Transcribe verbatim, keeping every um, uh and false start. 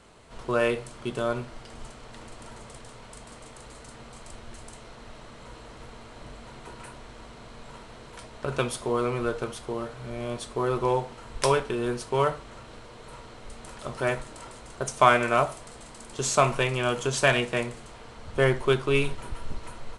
play, be done. Let them score. Let me let them score. And score the goal. Oh wait, they didn't score. Okay, that's fine enough. Just something, you know, just anything. Very quickly.